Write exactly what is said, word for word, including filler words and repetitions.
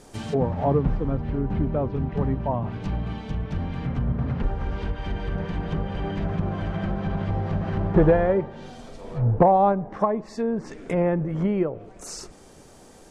for autumn semester two thousand twenty-five. Today, bond prices and yields.